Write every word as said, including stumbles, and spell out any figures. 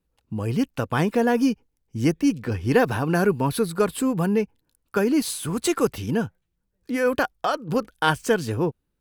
मैले तपाईँका लागि यति गहिरा भावनाहरू महसुस गर्छु भन्ने कहिल्यै सोचेको थिइनँ। यो एउटा अद्भुत आश्चर्य हो।